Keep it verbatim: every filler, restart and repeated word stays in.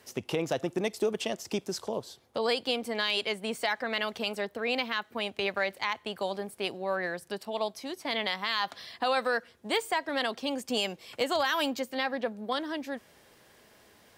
It's the Kings. I think the Knicks do have a chance to keep this close. The late game tonight is the Sacramento Kings are three and a half point favorites at the Golden State Warriors. The total two ten and a half. However, this Sacramento Kings team is allowing just an average of one hundred